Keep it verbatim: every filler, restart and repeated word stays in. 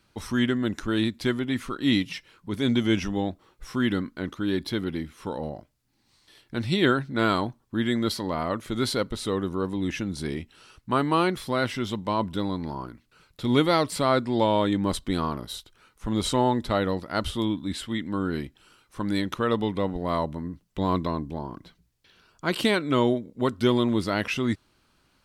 freedom and creativity for each, with individual freedom and creativity for all. And here, now, reading this aloud for this episode of Revolution Z, my mind flashes a Bob Dylan line. To live outside the law, you must be honest, from the song titled Absolutely Sweet Marie, from the incredible double album Blonde on Blonde. I can't know what Dylan was actually